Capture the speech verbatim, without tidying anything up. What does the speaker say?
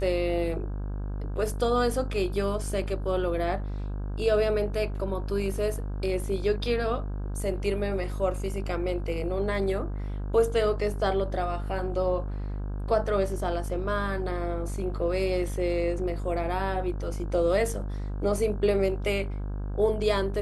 este, pues todo eso que yo sé que puedo lograr. Y obviamente, como tú dices, eh, si yo quiero sentirme mejor físicamente en un año, pues tengo que estarlo trabajando cuatro veces a la semana, cinco veces, mejorar hábitos y todo eso. No simplemente un día antes